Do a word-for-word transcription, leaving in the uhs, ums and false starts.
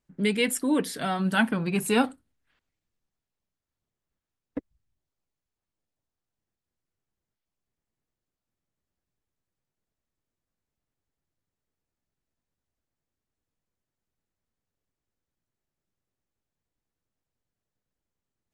Mir geht's gut. Ähm, danke. Und wie geht's dir?